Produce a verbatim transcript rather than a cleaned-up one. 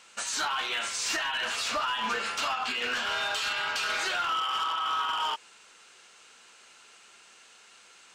I am satisfied with fucking her.